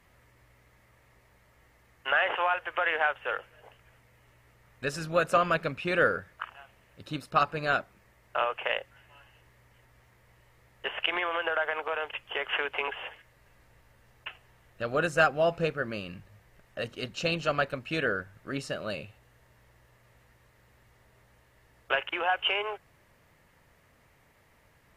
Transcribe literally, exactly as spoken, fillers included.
Nice wallpaper you have, sir. This is what's on my computer. It keeps popping up. Okay. Just give me a moment that I can go and check few things. Now, what does that wallpaper mean? It, it changed on my computer recently. Like you have changed?